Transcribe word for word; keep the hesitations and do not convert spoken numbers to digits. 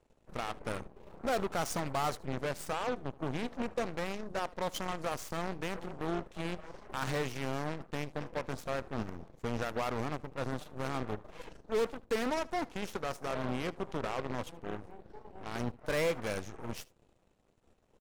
trata da educação básica universal, do currículo, e também da profissionalização dentro do que a região tem como potencial econômico. Foi em Jaguaruana com a presença do governador. O outro tema é a conquista da cidadania cultural do nosso povo. A entrega, os